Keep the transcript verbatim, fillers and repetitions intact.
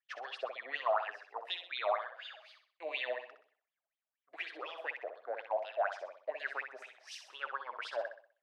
to worse than we realize or think we are. And because we're all like going all the time, or there's like this like, every number so